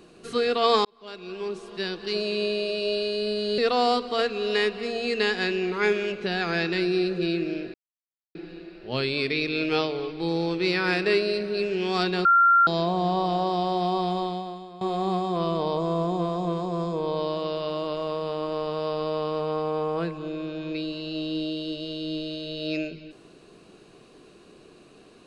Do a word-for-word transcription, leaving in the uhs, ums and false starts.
صراط المستقيم صراط الذين أنعمت عليهم غير المغضوب عليهم ولا الضالين.